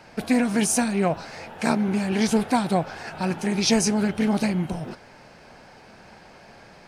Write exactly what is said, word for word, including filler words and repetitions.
Il portiere avversario cambia il risultato al tredicesimo del primo tempo.